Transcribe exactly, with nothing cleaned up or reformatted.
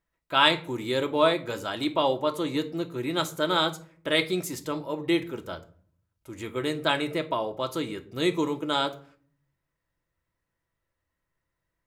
कांय courier boy गजाली पावोवपाचो यत्न करिनासतनाच ट्रॅकिंग सिस्टम अपडेट करतात. तुजेकडेन ताणीं तें पावोवपाचो यत्नय करूंक नात?